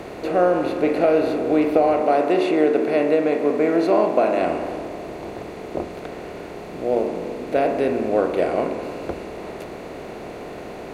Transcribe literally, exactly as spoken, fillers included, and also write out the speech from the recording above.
terms because we thought by this year the pandemic would be resolved by now. Well, that didn't work out.